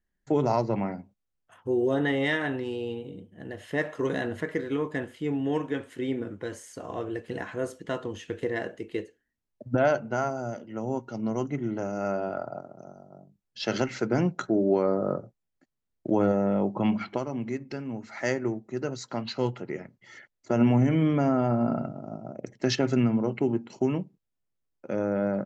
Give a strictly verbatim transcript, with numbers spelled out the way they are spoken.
فوق العظمة يعني. هو انا يعني انا فاكره، انا فاكر اللي هو كان فيه مورجان فريمان بس، اه لكن الاحداث بتاعته مش فاكرها قد كده. ده ده اللي هو كان راجل آه، شغال في بنك و... و... وكان محترم جدا وفي حاله وكده، بس كان شاطر يعني. فالمهم آه، اكتشف إن مراته بتخونه. آه،